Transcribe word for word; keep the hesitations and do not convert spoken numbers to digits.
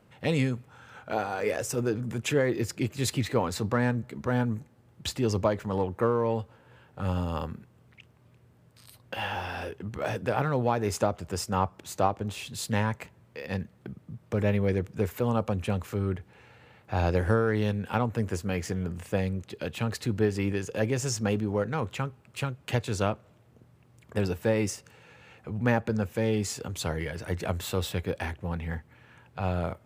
Anywho, uh, yeah, so the, the trade, it's, it just keeps going. So Bran, Bran steals a bike from a little girl. Um, uh, I don't know why they stopped at the stop, stop and sh snack. And, but anyway, they're, they're filling up on junk food. Uh, they're hurrying. I don't think this makes it into the thing. Uh, Chunk's too busy. This, I guess this may be where, no, Chunk, Chunk catches up. There's a face, a map in the face. I'm sorry, guys. I, I'm so sick of Act One here. Uh,